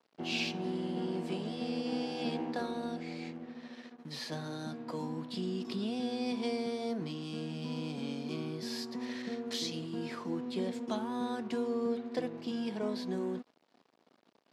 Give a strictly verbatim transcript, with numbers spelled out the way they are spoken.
Noční výtah v zákoutí knihy míst, příchutě v pádu trpký hroznou